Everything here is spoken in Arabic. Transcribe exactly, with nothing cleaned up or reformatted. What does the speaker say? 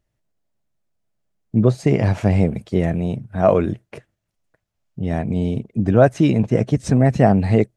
بصي هفهمك، يعني هقولك. يعني دلوقتي انت اكيد سمعتي عن هيك